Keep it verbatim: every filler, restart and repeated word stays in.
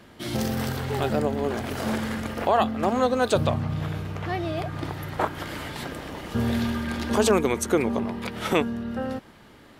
あ、なるほど。あら、なんもなくなっちゃった。何？カジノでも作るのかな。